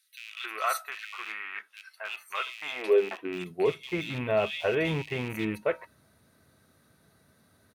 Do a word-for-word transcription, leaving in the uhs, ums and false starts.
To artist school and work in a painting factory.